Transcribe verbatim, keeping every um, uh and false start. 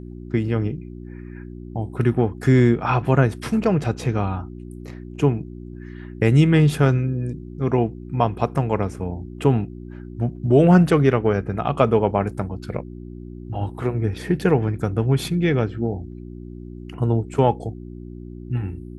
그 인형이. 어, 그리고 그, 아, 뭐라 해야지, 풍경 자체가 좀 애니메이션으로만 봤던 거라서 좀 모- 몽환적이라고 해야 되나? 아까 너가 말했던 것처럼. 어, 그런 게 실제로 보니까 너무 신기해가지고, 아, 너무 좋았고. 음.